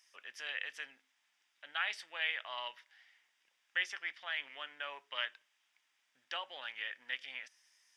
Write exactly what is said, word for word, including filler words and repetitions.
It's a it's a, a nice way of basically playing one note but doubling it and making it